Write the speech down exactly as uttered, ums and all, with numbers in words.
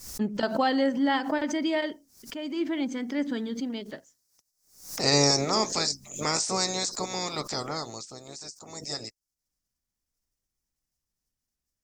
Pregunta, ¿Cuál es la, cuál sería, el- qué hay de diferencia entre sueños y metas? Eh, no, pues más sueño es como lo que hablábamos, sueños es como idealizar.